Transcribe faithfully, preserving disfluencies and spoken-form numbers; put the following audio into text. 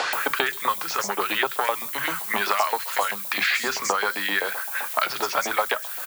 getreten und ist ja moderiert worden. Mhm. Mir ist auch aufgefallen, die schießen da ja die, also da sind die Leute ja